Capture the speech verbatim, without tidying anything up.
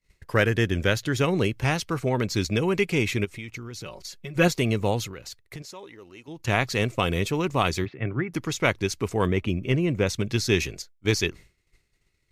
Accredited investors only. Past performance is no indication of future results. Investing involves risk. Consult your legal, tax, and financial advisors and read the prospectus before making any investment decisions. Visit